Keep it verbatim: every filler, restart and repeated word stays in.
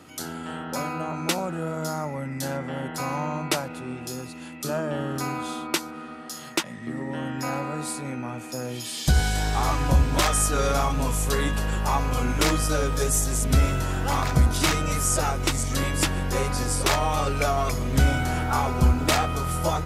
When I'm older, I will never come back to this place, and you will never see my face. I'm a monster, I'm a freak, I'm a loser, this is me. I'm a king inside these dreams, they just all love me. I will never fuck